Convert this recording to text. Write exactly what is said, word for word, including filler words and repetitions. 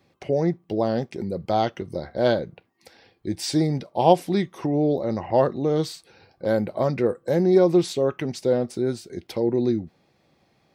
point blank in the back of the head. It seemed awfully cruel and heartless, and under any other circumstances, it totally